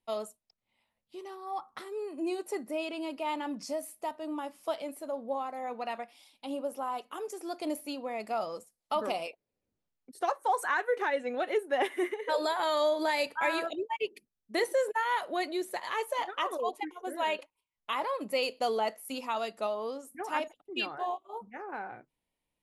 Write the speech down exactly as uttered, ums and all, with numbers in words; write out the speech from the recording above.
goes, you know, I'm new to dating again. I'm just stepping my foot into the water or whatever. And he was like, I'm just looking to see where it goes. Girl, Okay. stop false advertising. What is this? Hello. Like, are you Um, I'm like, this is not what you said. I said, I no, told him, for I was sure. like, I don't date the let's see how it goes No, type of absolutely not. people. Yeah.